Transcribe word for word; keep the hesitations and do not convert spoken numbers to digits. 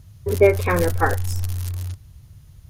their counterparts.